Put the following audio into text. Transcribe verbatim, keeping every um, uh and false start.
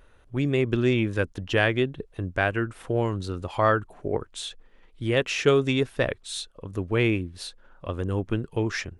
We may believe that the jagged and battered forms of the hard quartz yet show the effects of the waves of an open ocean.